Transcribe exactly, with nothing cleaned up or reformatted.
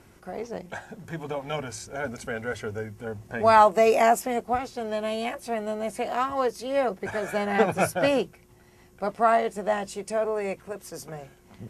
Crazy. People don't notice, oh, that's Fran Drescher. They, they're paying. Well, they ask me a question, then I answer, and then they say, oh, it's you, because then I have to speak. But prior to that, she totally eclipses me.